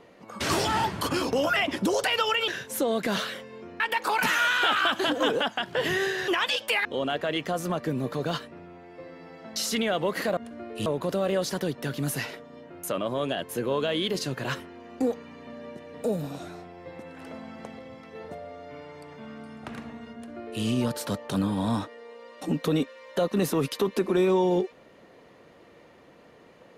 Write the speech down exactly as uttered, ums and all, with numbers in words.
おめえ童貞の俺に。そうか。あんだこらー何言ってや。お腹にカズマくんの子が。父には僕からお断りをしたと言っておきます。その方が都合がいいでしょうから。おおいいやつだったな。本当にダークネスを引き取ってくれよ。